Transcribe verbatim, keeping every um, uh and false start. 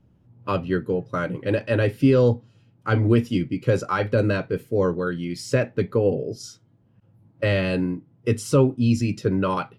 of your goal planning. And, and I feel I'm with you because I've done that before where you set the goals and it's so easy to not